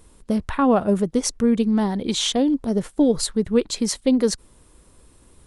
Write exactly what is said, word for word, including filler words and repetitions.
Their power over this brooding man is shown by the force with which his fingers